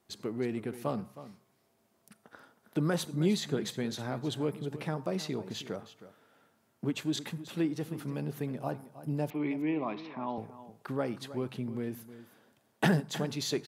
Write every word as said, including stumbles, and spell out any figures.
but really good fun. The most musical experience I had was working with the Count Basie Orchestra, which was completely different from anything. I never really realised how great working with twenty-six